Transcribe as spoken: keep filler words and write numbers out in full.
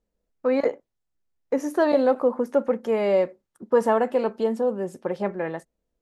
Oye, eso está bien loco, justo porque, pues ahora que lo pienso, desde, por ejemplo, en las